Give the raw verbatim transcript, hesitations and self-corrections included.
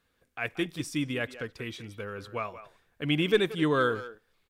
I think you see the expectations there as well. I mean, even if you were